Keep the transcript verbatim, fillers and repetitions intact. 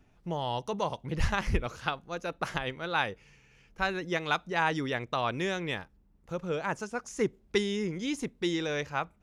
หมอก็บอกไม่ได้หรอกครับว่าจะตายเมื่อไหร่ถ้ายังรับยาอยู่อย่างต่อเนื่องเนี่ยเผลอๆอาจจะสักสิบปีถึงยี่สิบปีเลยครับ